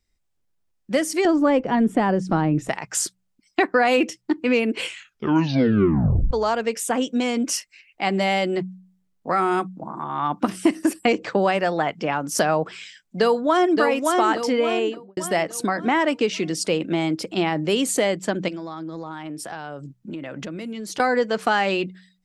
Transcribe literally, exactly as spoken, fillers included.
This feels like unsatisfying sex, right? I mean, a lot of excitement and then womp womp. It's like quite a letdown. So the one bright the one, spot today one, was one, that Smartmatic issued a statement and they said something along the lines of, you know, Dominion started the fight.